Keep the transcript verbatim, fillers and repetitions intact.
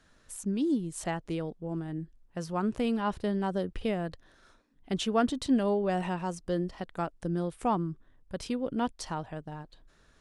"It's me," said the old woman, as one thing after another appeared, and she wanted to know where her husband had got the mill from, but he would not tell her that.